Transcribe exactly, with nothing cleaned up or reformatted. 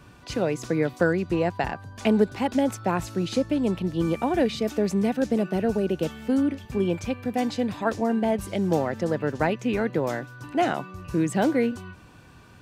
choice for your furry B F F. And with PetMeds fast free shipping and convenient auto ship, there's never been a better way to get food, flea and tick prevention, heartworm meds, and more delivered right to your door. Now, who's hungry?